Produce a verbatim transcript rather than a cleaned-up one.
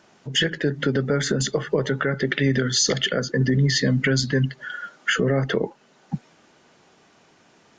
Objected to the presence of autocratic leaders such as Indonesian President Suharto.